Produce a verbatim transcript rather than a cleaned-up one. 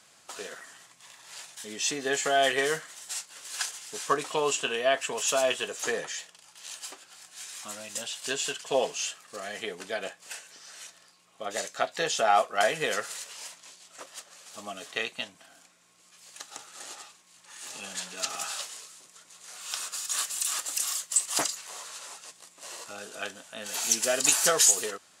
There. You see this right here? We're pretty close to the actual size of the fish. Alright, this this is close right here. We gotta well, I gotta cut this out right here. I'm gonna take and and uh, uh, and, and you gotta be careful here.